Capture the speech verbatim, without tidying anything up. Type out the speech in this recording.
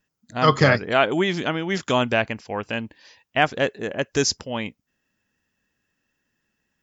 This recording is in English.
I'm okay. Glad. We've, I mean, we've gone back and forth, and at, at, at this point,